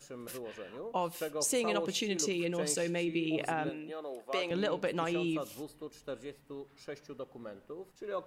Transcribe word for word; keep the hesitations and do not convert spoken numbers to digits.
of seeing an opportunity and also maybe um, being a little bit naive.